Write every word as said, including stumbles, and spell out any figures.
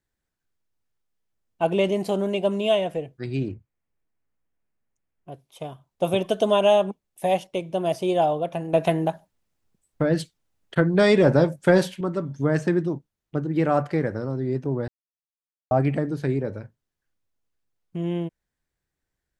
अगले दिन सोनू निगम नहीं आया फिर? नहीं। अच्छा, तो फिर तो तुम्हारा फेस्ट एकदम ऐसे ही रहा होगा, ठंडा ठंडा। फेस्ट ठंडा ही रहता है फेस्ट, मतलब वैसे भी तो, मतलब ये रात का ही रहता है ना, तो ये तो वैसे बाकी टाइम तो सही रहता है। हम्म।